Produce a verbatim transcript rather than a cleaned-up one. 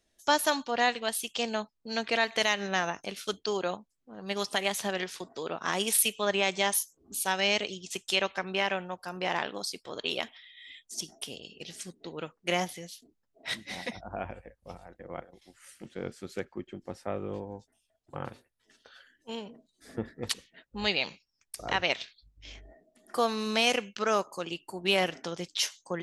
pasan por algo, así que no, no quiero alterar nada. El futuro, me gustaría saber el futuro. Ahí sí podría ya saber y si quiero cambiar o no cambiar algo, sí podría. Así que el futuro, gracias. Vale, vale, vale. Uf, eso se escucha un pasado mal. Mm. Muy bien. Vale. A ver, comer brócoli cubierto de chocolate